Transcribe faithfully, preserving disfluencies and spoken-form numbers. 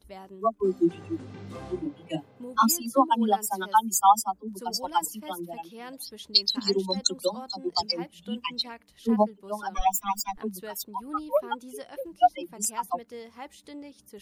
dua puluh tujuh Juli dua ribu dua puluh tiga. Aksi itu akan dilaksanakan di salah satu bekas lokasi pelanggaran, yaitu di Rumah Gedong, Kabupaten Pidi Aceh. Rumah Gedong adalah salah satu bekas lokasi